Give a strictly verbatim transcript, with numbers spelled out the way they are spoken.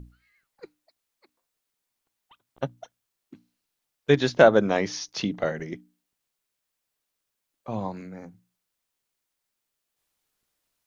They just have a nice tea party. Oh man.